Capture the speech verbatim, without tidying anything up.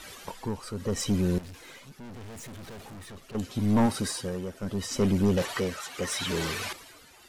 course audacieuse, il dressait tout à coup sur quelque immense seuil afin de saluer la terre spacieuse.